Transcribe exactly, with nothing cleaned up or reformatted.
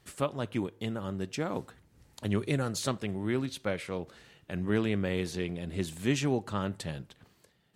felt like you were in on the joke. And you were in on something really special and really amazing. And his visual content